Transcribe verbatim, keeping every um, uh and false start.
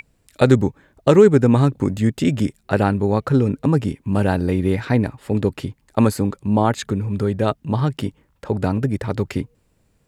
ꯑꯗꯨꯕꯨ ꯑꯔꯣꯏꯕꯗ ꯃꯍꯥꯛꯄꯨ ꯗ꯭ꯌꯨꯇꯤꯒꯤ ꯑꯔꯥꯟꯕ ꯋꯥꯈꯜꯂꯣꯟ ꯑꯃꯒꯤ ꯃꯔꯥꯜ ꯂꯩꯔꯦ ꯍꯥꯏꯅ ꯐꯣꯡꯗꯣꯛꯈꯤ ꯑꯃꯁꯨꯡ ꯃꯥꯔꯆ ꯀꯨꯟꯍꯨꯝꯗꯣꯏꯗ ꯃꯍꯥꯛꯀꯤ ꯊꯧꯗꯥꯡꯗꯒꯤ ꯊꯥꯗꯣꯛꯈꯤ꯫